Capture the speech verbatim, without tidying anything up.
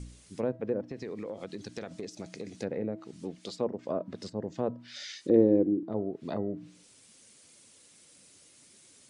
مباريات بعدين ارتيتا يقول له اقعد انت بتلعب باسمك انت لك بتصرف بتصرفات او او